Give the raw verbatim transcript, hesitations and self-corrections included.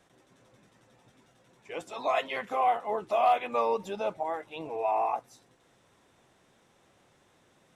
Just align your car orthogonal to the parking lot.